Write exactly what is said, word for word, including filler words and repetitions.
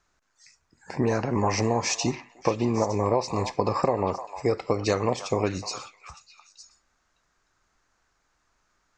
W miarę możności powinno ono rosnąć pod ochroną i odpowiedzialnością rodziców